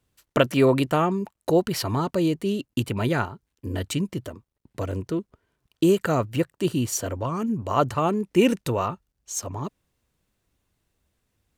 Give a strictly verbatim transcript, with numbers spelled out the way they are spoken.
प्रतियोगितां कोऽपि समापयति इति मया न चिन्तितम्, परन्तु एका व्यक्तिः सर्वान् बाधान् तीर्त्वा समाप्तवान्।